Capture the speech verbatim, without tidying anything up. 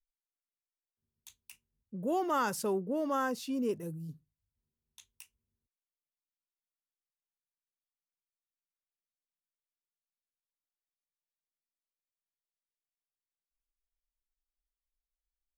Goma sau goma shi ne ɗari.